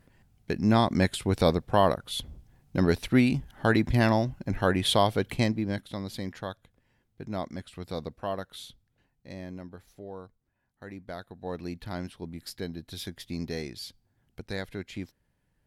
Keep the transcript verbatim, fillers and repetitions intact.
but not mixed with other products. Number three, Hardie panel and Hardie soffit can be mixed on the same truck, but not mixed with other products. And number four, Hardie backer board lead times will be extended to sixteen days, but they have to achieve